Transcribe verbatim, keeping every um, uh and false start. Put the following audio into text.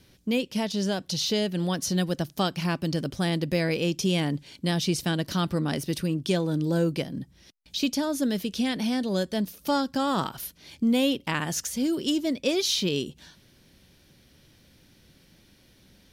Nate catches up to Shiv and wants to know what the fuck happened to the plan to bury A T N now she's found a compromise between Gil and Logan. She tells him if he can't handle it, then fuck off. Nate asks, who even is she?